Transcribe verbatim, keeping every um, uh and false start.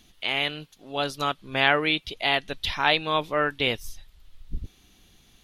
and was not married at the time of her death.